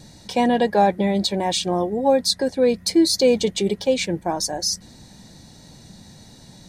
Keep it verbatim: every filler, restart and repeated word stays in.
Canada Gardner International Awards go through a two-stage adjudication process.